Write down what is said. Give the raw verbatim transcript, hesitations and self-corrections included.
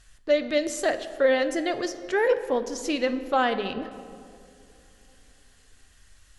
They've been such friends, and it was dreadful to see them fighting.